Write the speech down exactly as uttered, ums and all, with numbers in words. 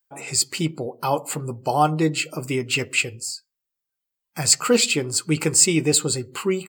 his people out from the bondage of the Egyptians. As Christians, we can see this was a precursor